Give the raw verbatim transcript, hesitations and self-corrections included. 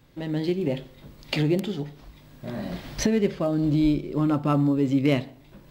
Même manger l'hiver, qui revient toujours. Ouais. Vous savez, des fois on dit on n'a pas un mauvais hiver.